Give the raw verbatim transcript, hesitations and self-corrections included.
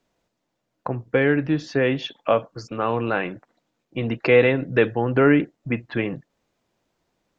Compare the usage of snow line, indicating the boundary between.